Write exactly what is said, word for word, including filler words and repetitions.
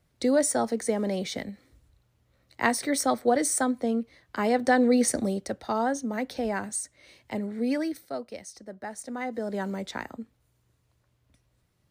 Do a self-examination. Ask yourself, what is something I have done recently to pause my chaos and really focus to the best of my ability on my child?